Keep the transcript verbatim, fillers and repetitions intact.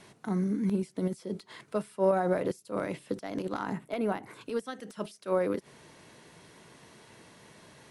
on News Limited before I wrote a story for Daily Life. Anyway, it was like the top story was